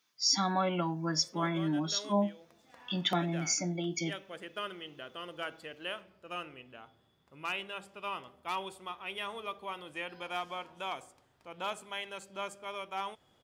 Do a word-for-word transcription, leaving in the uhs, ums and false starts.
Samoylov was born in Moscow into an अच्छा assimilated એક પછી ત્રણ મીંડા ત્રણ ઘાત છે એટલે ત્રણ મીંડા માઇનસ ત્રણ કાઉન્સમાં અહીંયા શું લખવાનું ઝેડ બરાબર દસ તો દસ માઇનસ દસ કરો તો